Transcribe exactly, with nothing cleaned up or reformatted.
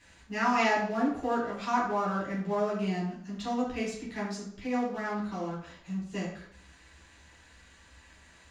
Now add one quart of hot water and boil again until the paste becomes a pale brown color and thick.